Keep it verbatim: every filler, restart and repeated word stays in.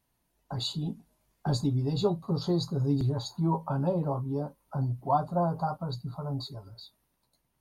Així, es divideix el procés de digestió anaeròbia en quatre etapes diferenciades.